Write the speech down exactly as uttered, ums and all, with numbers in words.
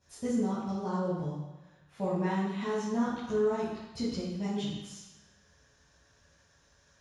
is not allowable, for man has not the right to take vengeance.